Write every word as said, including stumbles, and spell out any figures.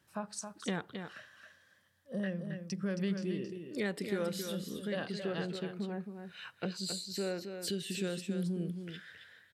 Fuck sucks. Ja, ja. Øhm, det kunne jeg det virkelig... virkelig ja, det gjorde ja, også, også rigtig stort indtryk på mig. Og så, så, så, så synes jeg også, at hun... hun